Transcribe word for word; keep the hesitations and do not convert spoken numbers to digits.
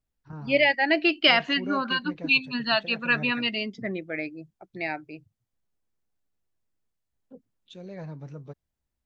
हाँ ये हाँ। रहता है ना कि और कैफे में पूरा होता है ट्रिप तो में क्या फ्री सोचा मिल फिर कुछ जाती है, पर अभी हमें रेकमेंड। अरेंज करनी पड़ेगी अपने आप ही। चलेगा ना मतलब